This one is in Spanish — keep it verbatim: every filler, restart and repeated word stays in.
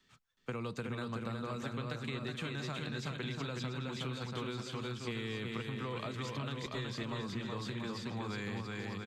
pero lo terminan matando. Haz de cuenta que, de hecho, en esa, en esa película salen muchos actores que, por ejemplo, has visto una que se llama dos mil doce, que es como de